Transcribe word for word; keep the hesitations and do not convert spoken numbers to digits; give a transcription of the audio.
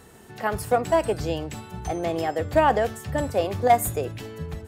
comes from packaging, and many other products contain plastic.